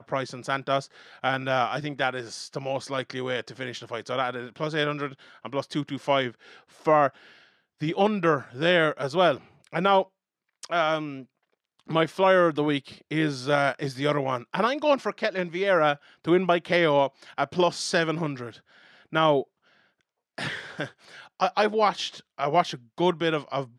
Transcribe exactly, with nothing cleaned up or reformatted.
price on Santos, and uh, I think that is the most likely way to finish the fight. So that is plus eight hundred and plus two twenty-five for the under there as well. And now, um, my flyer of the week is uh, is the other one, and I'm going for Ketlen Vieira to win by K O at plus seven hundred. Now, I, I've watched I watched a good bit of, of